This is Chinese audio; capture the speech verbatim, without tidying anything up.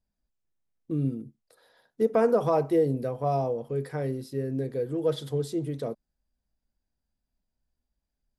嗯，一般的话，电影的话，我会看一些那个，如果是从兴趣角